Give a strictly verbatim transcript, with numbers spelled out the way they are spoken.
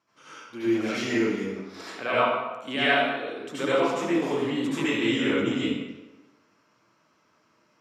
de l'énergie éolienne? Alors, il y a tout d'abord tous les produits, tous les pays euh, miniers.